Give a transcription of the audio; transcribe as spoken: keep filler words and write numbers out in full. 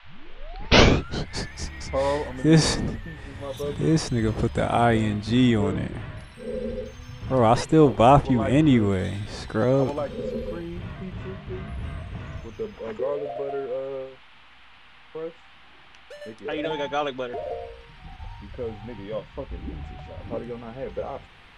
This, this nigga put the I N G on it. Bro, I still bop you anyway, scrub. I like the supreme pizza with the uh, garlic butter uh, crust. How you know we got garlic butter? Because nigga, y'all fucking pizza shop. How do y'all not have that option?